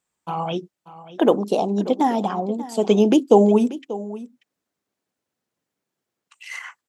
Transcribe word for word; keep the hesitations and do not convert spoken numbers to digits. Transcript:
Rồi, có đụng chạm gì đến ai đâu, sao tự nhiên biết tui?